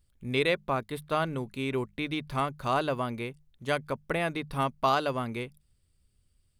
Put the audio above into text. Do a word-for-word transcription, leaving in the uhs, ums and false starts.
ਨਿਰੇ ਪਾਕਿਸਤਾਨ ਨੂੰ ਕੀ ਰੋਟੀ ਦੀ ਥਾਂ ਖਾ ਲਵਾਂਗੇ ਜਾਂ ਕੱਪੜਿਆਂ ਦੀ ਥਾਂ ਪਾ ਲਵਾਂਗੇ.